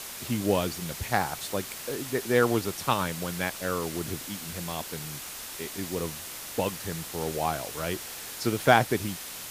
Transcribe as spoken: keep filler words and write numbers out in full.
he was in the past. Like, th- there was a time when that error would have eaten him up and it, it would have bugged him for a while, right? So the fact that he